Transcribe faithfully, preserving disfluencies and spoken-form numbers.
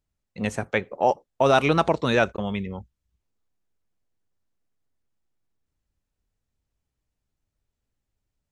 en ese aspecto. O, o darle una oportunidad como mínimo.